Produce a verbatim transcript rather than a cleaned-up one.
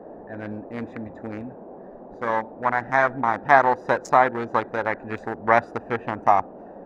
and an inch in between. So when I have my paddle set sideways like that, I can just rest the fish on top.